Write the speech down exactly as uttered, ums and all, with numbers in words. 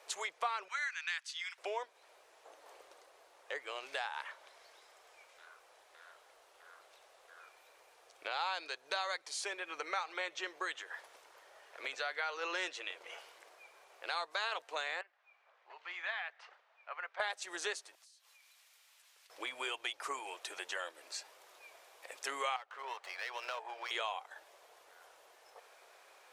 So we find wearing a Nazi uniform, they're gonna die. Now, I'm the direct descendant of the mountain man Jim Bridger. That means I got a little engine in me. And our battle plan will be that of an Apache resistance. We will be cruel to the Germans. And through our cruelty, they will know who we are.